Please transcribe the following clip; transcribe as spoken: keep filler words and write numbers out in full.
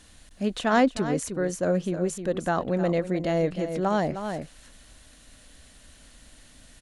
He tried to whisper as though he whispered about women every day of his life.